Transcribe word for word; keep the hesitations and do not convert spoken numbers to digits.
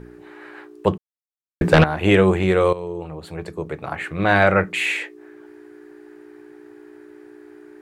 Podporujte na Hero Hero, nebo si můžete koupit náš merch.